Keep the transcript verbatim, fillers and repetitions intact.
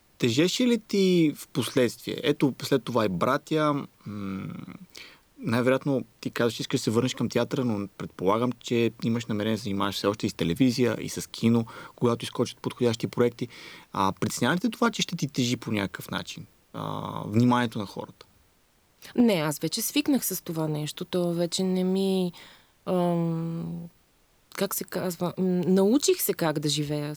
Тежеше ли ти в последствие? Ето, след това и братя... М- най-вероятно ти казваш, че искаш да се върнеш към театъра, но предполагам, че имаш намерение да се занимаваш все още и с телевизия, и с кино, когато изкочат подходящи проекти. А притеснява ли те това, че ще ти тежи по някакъв начин а, вниманието на хората? Не, аз вече свикнах с това нещо. То вече не ми... Ам, как се казва? Научих се как да живея